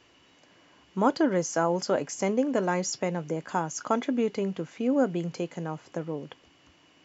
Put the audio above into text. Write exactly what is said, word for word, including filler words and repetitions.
Motorists are also extending the lifespan of their cars, contributing to fewer being taken off the road.